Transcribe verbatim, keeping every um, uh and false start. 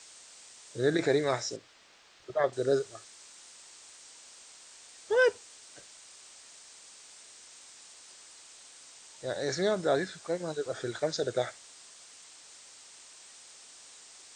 نيللي كريم احسن، محمود عبد الرازق احسن. What؟ يعني ياسمين عبد العزيز في القايمة هتبقى في الخمسة اللي تحت.